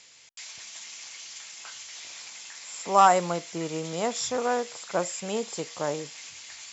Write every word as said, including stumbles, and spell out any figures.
слаймы перемешивают с косметикой